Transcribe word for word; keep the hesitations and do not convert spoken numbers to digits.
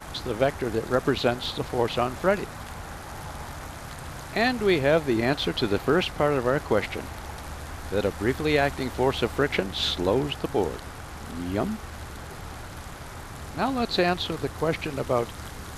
It's the vector that represents the force on Freddie. And we have the answer to the first part of our question, that a briefly acting force of friction slows the board. Yum. Now let's answer the question about